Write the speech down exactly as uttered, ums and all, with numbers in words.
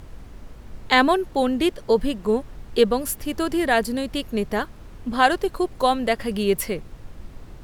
এমন পণ্ডিত, অভিজ্ঞ এবং স্থিতধী রাজনৈতিক নেতা ভারতে খুব কম দেখা গিয়েছে।